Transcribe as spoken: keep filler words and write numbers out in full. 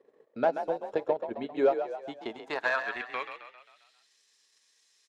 Masson fréquente le milieu artistique et littéraire de l'époque.